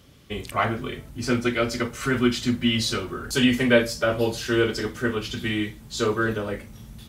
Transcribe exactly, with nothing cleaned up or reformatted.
privately. You said it's like it's like a privilege to be sober. So do you think that's that holds true, that it's like a privilege to be sober and to like